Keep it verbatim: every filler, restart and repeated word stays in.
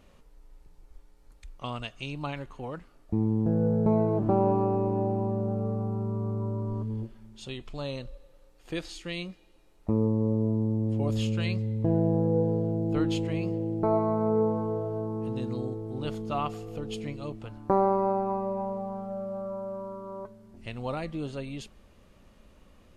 on an A minor chord. So you're playing fifth string, fourth string, third string, and then lift off, third string open. And what I do is I use